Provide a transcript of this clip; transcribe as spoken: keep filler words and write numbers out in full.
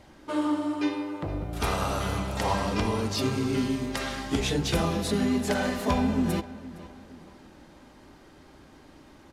繁花落尽，一身憔悴在风里。